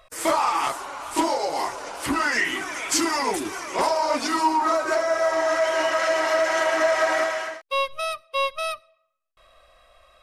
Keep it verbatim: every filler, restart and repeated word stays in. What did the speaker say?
Five, four, three, two, are you ready?